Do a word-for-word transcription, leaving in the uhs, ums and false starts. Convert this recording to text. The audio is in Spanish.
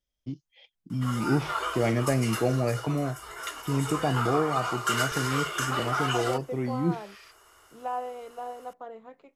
Y, y uff, qué vaina tan incómoda. Es como, qué gente tan boba, ¿por qué no hacen esto? ¿Por qué no hacen lo Yo sé otro? Y uff, cuál. La de la de la pareja que